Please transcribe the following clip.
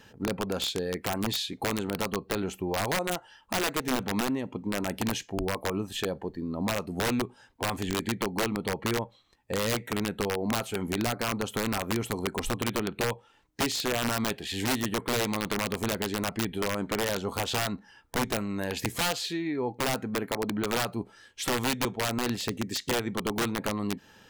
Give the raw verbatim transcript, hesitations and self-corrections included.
βλέποντας ε, κανείς εικόνες μετά το τέλος του αγώνα, αλλά και την επομένη από την ανακοίνωση που ακολούθησε από την ομάδα του Βόλου, που αμφισβητεί τον γκολ με το οποίο ε, έκρινε το μάτσο Εμβιλά, κάνοντας το ένα δύο στο ογδοηκοστό τρίτο λεπτό της αναμέτρησης. Βγήκε και ο Κλέιμαν, ο τερματοφύλακας, για να πει ότι το επηρέαζε ο Χασάν που ήταν στη φάση. Ο Κλάτεμπεργκ από την πλευρά του, στο βίντεο που ανέλησε εκεί τη σκέδη που τον γκολ είναι κανονικό,